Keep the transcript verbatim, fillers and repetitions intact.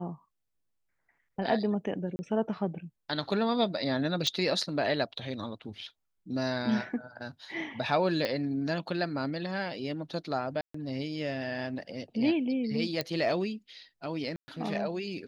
اه، على قد ما تقدر، وسلطة خضراء. انا كل ما ببقى يعني انا بشتري اصلا بقالة طحين على طول. ما بحاول ان انا كل ما اعملها يا اما بتطلع بقى ان هي، ليه ليه ليه؟ هي تقيله قوي، او يا اما خفيفه اه. قوي.